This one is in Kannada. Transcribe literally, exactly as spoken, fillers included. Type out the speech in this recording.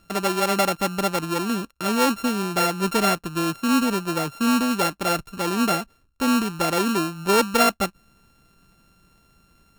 ಸಾವಿರದ ಎರಡರ ಫೆಬ್ರವರಿಯಲ್ಲಿ ಅಯೋಧ್ಯೆಯಿಂದ ಗುಜರಾತ್ಗೆ ಹಿಂದಿರುಗುವ ಹಿಂದೂ ಯಾತ್ರಾರ್ಥಿಗಳಿಂದ ತುಂಬಿದ್ದ ರೈಲು ಗೋಧ್ರಾ